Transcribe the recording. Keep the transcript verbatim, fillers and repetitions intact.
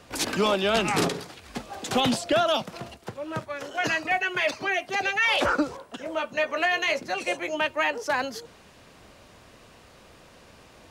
Yuan, Yuan. From Scarab. Napoleon is still keeping my grandsons.